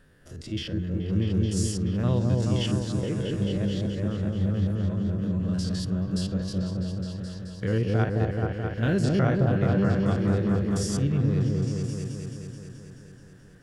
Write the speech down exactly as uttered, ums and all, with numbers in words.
The t-shirt and the women smell the t-shirts. Must smell the sweat smell. Very attractive. Not as attractive, but exceedingly